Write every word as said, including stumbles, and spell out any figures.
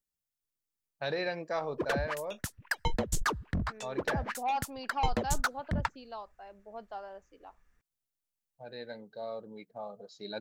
हरे रंग का होता है और और क्या? बहुत मीठा होता है, बहुत रसीला होता है, बहुत ज्यादा रसीला। हरे रंग का और मीठा और रसीला।